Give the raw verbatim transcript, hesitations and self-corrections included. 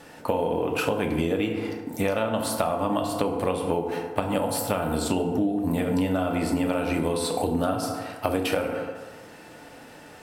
Ako človek viery, ja ráno vstávam a s tou prosbou: Pane, odstráň zlobu, nenávisť, nevraživosť od nás, a večer